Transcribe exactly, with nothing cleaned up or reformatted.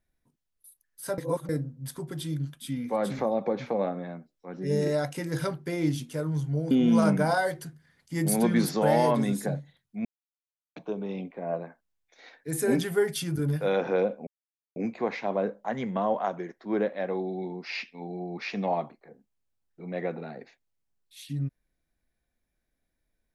Sabe, é, desculpa te, te, Pode te- falar, pode falar, né? Pode é, ir. aquele Rampage, que era uns, mon- um Sim, lagarto que ia um destruindo os prédios, lobisomem, cara. assim. Também, cara. Esse era Um, divertido, né? aham, um que eu achava animal a abertura era o, Shi- o Shinobi, cara, do Mega Drive.